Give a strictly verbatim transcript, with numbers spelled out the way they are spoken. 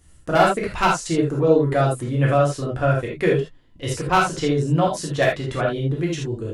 But as the capacity of the will regards the universal and perfect good, its capacity is not subjected to any individual good.